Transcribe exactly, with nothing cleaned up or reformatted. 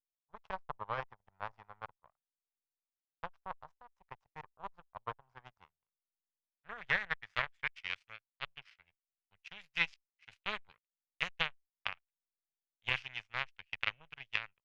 Вы часто бываете в гимназии номер два. Так что оставьте-ка теперь отзыв об этом заведении. Ну, я и написал все честно, от души. Учусь здесь шестой год. Это ад. Я же не знал, что хитромудрый Яндекс